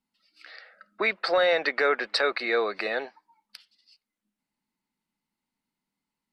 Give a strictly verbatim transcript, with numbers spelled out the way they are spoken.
We plan to go to Tokyo again.